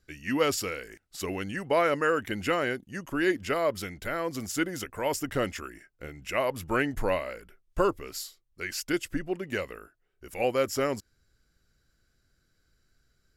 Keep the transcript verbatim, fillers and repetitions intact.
the U S A. So when you buy American Giant, you create jobs in towns and cities across the country. And jobs bring pride. Purpose. They stitch people together. If all that sounds